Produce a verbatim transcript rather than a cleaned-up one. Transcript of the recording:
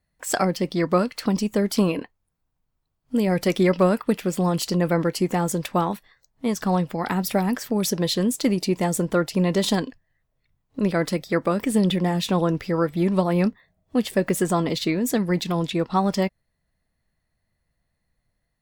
Arctic Yearbook twenty thirteen. The Arctic Yearbook, which was launched in November two thousand twelve, is calling for abstracts for submissions to the two thousand thirteen edition. The Arctic Yearbook is an international and peer-reviewed volume which focuses on issues of regional geopolitics,